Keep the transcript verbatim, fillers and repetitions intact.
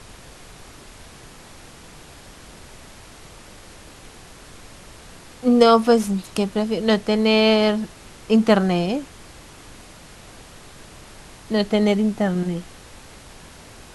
No, pues, ¿qué prefiero? No tener internet. No tener internet.